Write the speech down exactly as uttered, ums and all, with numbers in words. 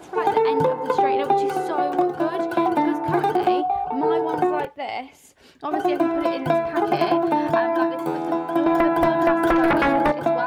at the end of the straightener, which is so good, because currently my one's like this. Obviously I can put it in this packet, um, like this, but the, the, the plastic like this as well.